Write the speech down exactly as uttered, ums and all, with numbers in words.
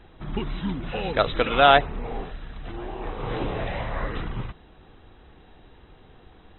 Scout's gonna die.